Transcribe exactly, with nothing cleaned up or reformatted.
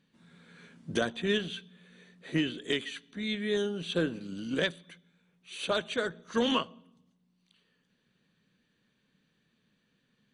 That is, his experience has left such a trauma